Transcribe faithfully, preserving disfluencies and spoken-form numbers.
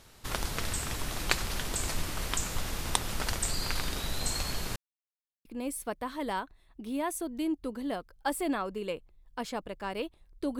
ने स्वतःला घियासुद्दीन तुघलक असे नाव दिले. अशा प्रकारे तुघलक